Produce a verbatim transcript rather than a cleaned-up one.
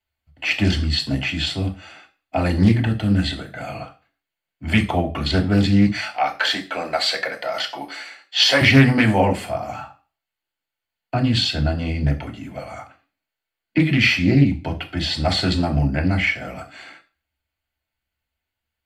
Čtyřmístné číslo, ale nikdo to nezvedal. Vykoukl ze dveří a křikl na sekretářku. Sežeň mi Wolfa. Ani se na něj nepodívala. I když její podpis na seznamu nenašel,